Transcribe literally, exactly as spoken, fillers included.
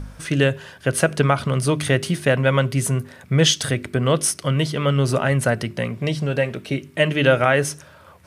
viele Rezepte machen und so kreativ werden, wenn man diesen Mischtrick benutzt und nicht immer nur so einseitig denkt. Nicht nur denkt, okay, entweder Reis